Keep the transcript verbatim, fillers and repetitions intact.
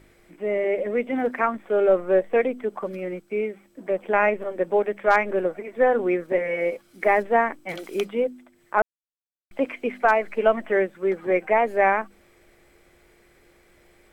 The Regional Council of uh, thirty-two communities that lies on the border triangle of Israel with uh, Gaza and Egypt. Out of sixty-five kilometers with uh, Gaza,